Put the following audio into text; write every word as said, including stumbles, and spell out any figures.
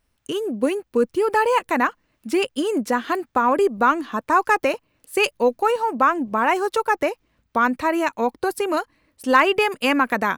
ᱤᱧ ᱵᱟᱹᱧ ᱯᱟᱹᱛᱭᱟᱹᱣ ᱫᱟᱲᱮᱭᱟᱜ ᱠᱟᱱᱟ ᱡᱮ ᱤᱧ ᱡᱟᱦᱟᱱ ᱯᱟᱹᱣᱲᱤ ᱵᱟᱝ ᱦᱟᱛᱟᱣ ᱠᱟᱛᱮ ᱥᱮ ᱚᱠᱚᱭ ᱦᱚᱸ ᱵᱟᱝ ᱵᱟᱰᱟᱭ ᱦᱚᱪᱚ ᱠᱟᱛᱮ ᱯᱟᱱᱛᱷᱟ ᱨᱮᱭᱟᱜ ᱚᱠᱛᱚ ᱥᱤᱢᱟᱹ ᱥᱞᱟᱭᱤᱰ ᱮᱢ ᱮᱢ ᱟᱠᱟᱫᱟ ᱾